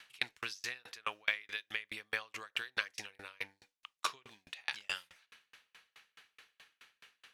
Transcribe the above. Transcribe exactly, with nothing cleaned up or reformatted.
he can present in a way that maybe a male director in nineteen ninety-nine couldn't have. Yeah.